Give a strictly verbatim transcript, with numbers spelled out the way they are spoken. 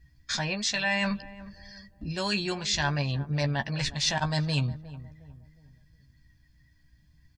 החיים שלהם לא יהיו משעממים, משעממים.